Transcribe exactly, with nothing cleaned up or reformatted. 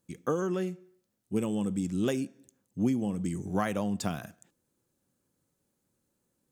be early. We don't want to be late. We want to be right on time.